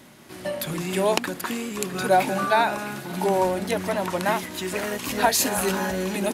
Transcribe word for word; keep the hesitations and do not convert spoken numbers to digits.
Yo turahunga ngo ngiye kubona mbona hashize iminota